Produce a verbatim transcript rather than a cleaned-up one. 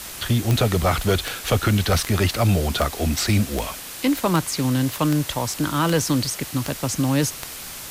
untergebracht wird, verkündet das Gericht am Montag um zehn Uhr. Informationen von Thorsten Ahles und es gibt noch etwas Neues.